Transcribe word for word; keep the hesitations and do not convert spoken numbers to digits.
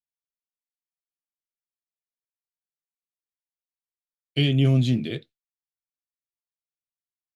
え、日本人で？